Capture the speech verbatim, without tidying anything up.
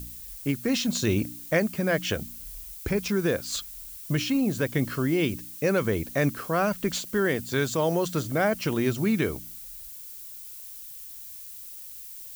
Efficiency and connection. Picture this. Machines that can create, innovate, and craft experiences almost as naturally as we do.